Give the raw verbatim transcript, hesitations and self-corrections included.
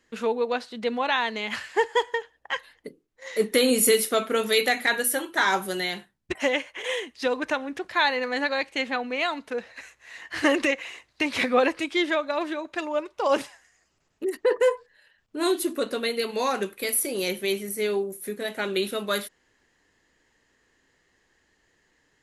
O jogo eu gosto de demorar, né? Tem isso, é, tipo, aproveita cada centavo, né? O jogo tá muito caro, né? Mas agora que teve aumento, tem, tem que agora tem que jogar o jogo pelo ano todo. Não, tipo, eu também demoro, porque assim, às vezes eu fico naquela mesma bosta